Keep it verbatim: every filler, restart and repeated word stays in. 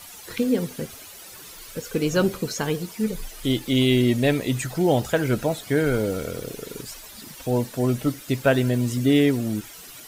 tri en fait. Parce que les hommes trouvent ça ridicule. Et, et même et du coup entre elles, je pense que euh, pour pour le peu que t'aies pas les mêmes idées ou